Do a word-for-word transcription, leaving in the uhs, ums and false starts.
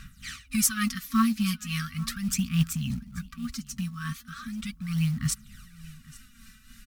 who signed a five-year deal in twenty eighteen reported to be worth one hundred million dollars.